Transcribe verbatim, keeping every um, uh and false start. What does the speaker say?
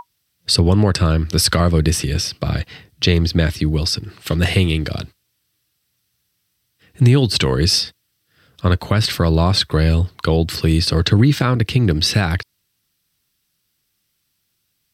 So one more time, The Scar of Odysseus by James Matthew Wilson from The Hanging God. In the old stories, on a quest for a lost grail, gold fleece, or to refound a kingdom sacked,